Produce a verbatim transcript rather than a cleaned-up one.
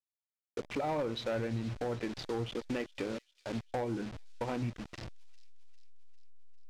The flowers are an important source of nectar and pollen for honeybees.